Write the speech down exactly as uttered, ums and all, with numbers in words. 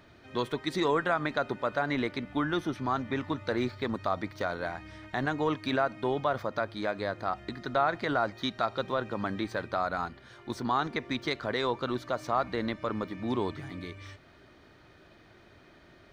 दोस्तों किसी और ड्रामे का तो पता नहीं, लेकिन कुल्लूस उस्मान बिल्कुल तारीख के मुताबिक चल रहा है। एनागोल किला दो बार फतह किया गया था। इक़्तिदार के लालची ताकतवर घमंडी सरदारान उस्मान के पीछे खड़े होकर उसका साथ देने पर मजबूर हो जाएंगे।